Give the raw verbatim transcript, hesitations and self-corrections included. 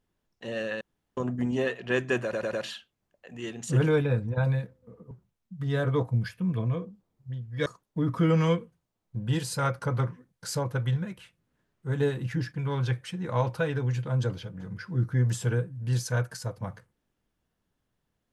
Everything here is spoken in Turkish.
E, onu bünye reddeder diyelim Öyle sekiz. öyle yani bir yerde okumuştum da onu bir, ya- uykunu bir saat kadar kısaltabilmek öyle iki üç günde olacak bir şey değil. altı ayda vücut anca alışabiliyormuş. Uykuyu bir süre bir saat kısaltmak.